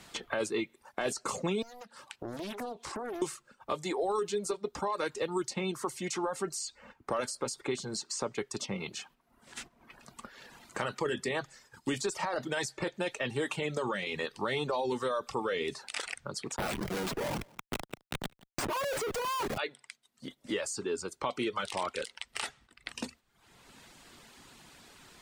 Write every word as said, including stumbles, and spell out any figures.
as a as clean legal proof of the origins of the product and retained for future reference. Product specifications subject to change. Kind of put it damp. We've just had a nice picnic, and here came the rain. It rained all over our parade. That's what's happening there as well. Oh, it's a dog! I, y- yes, it is. It's Puppy in my pocket.